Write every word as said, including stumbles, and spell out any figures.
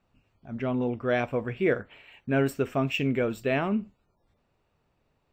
I've drawn a little graph over here. Notice the function goes down